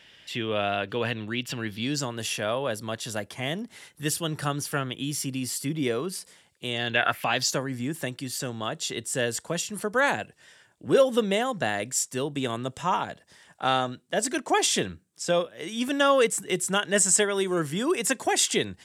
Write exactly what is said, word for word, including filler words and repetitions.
to uh, go ahead and read some reviews on the show as much as I can. This one comes from E C D Studios, and a five-star review. Thank you so much. It says, question for Brad. Will the mailbag still be on the pod? Um, that's a good question. So even though it's it's not necessarily a review, it's a question.